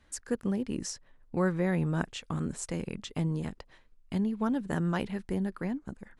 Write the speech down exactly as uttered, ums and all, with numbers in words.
good ladies were very much on the stage, and yet any one of them might have been a grandmother.